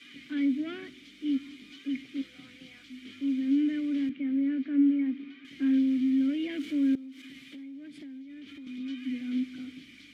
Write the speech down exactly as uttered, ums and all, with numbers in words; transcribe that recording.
El joc i, i, i, i vam veure que havia canviat el l'olor i el color. L'aigua s'havia tornat blanca.